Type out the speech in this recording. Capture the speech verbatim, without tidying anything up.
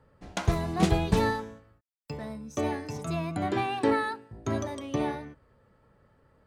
分享世界的美好，乐乐旅游。